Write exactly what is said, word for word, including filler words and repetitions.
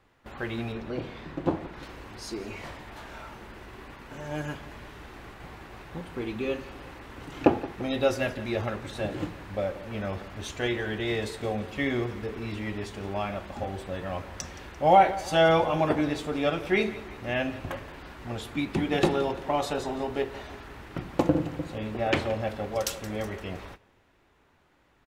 pretty neatly. Let's see. Uh, that's pretty good. I mean, it doesn't have to be one hundred percent, but you know, the straighter it is going through, the easier it is to line up the holes later on. All right, so I'm going to do this for the other three, and I'm going to speed through this little process a little bit so you guys don't have to watch through everything.